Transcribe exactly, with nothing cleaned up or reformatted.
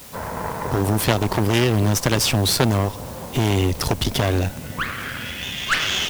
pour vous faire découvrir une installation sonore et tropicale.